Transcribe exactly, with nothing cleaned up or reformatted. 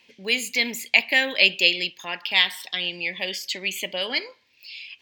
Wisdom's Echo, a daily podcast. I am your host, Teresa Bowen.